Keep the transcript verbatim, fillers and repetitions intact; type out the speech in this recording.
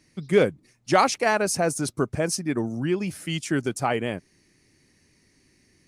good. Josh Gattis has this propensity to really feature the tight end.